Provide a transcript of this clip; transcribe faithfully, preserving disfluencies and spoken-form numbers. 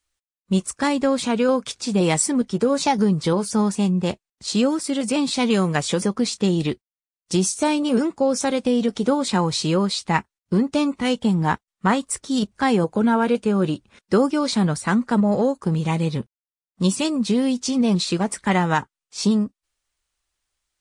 三街道車両基地で休む機動車群常総線で使用する全車両が所属している。実際に運行されている機動車を使用した運転体験が毎月いっかい行われており、同業者の参加も多く見られる。にせんじゅういちねんしがつからは新